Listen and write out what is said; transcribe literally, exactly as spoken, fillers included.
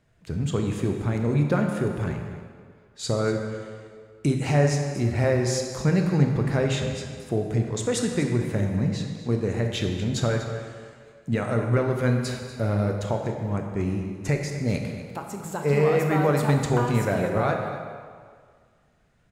symptoms, or you feel pain, or you don't feel pain. So it has, it has clinical implications for people, especially people with families where they have children. So, you know, a relevant uh, topic might be text neck. That's exactly what I was about to ask you. Everybody's been talking about it, right?